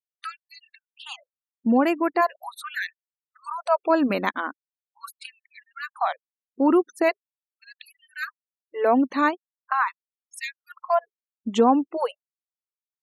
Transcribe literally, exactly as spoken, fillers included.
ᱢᱚᱬᱮ ᱜᱚᱴᱟᱝ ᱩᱥᱩᱞᱟᱱ ᱵᱩᱨᱩ ᱛᱚᱯᱚᱞ ᱢᱮᱱᱟᱜᱼᱟ ᱯᱚᱥᱪᱤᱢ ᱛᱨᱤᱯᱩᱨᱟ ᱠᱷᱚᱱ ᱯᱩᱨᱩᱵ ᱥᱮᱫ ᱞᱚᱝᱛᱷᱟᱭ ᱟᱨ ᱥᱟᱝᱠᱷᱚᱱ ᱠᱷᱚᱱ ᱡᱚᱢᱯᱩᱭ